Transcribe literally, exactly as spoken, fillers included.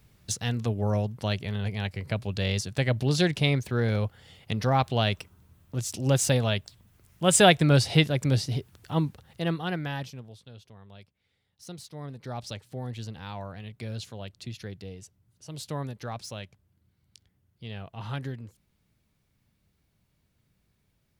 just end the world like in, in like a couple of days. If like a blizzard came through and dropped like let's let's say like let's say like the most hit like the most hit, um in an unimaginable snowstorm, like some storm that drops like four inches an hour and it goes for like two straight days. Some storm that drops like, you know, a hundred and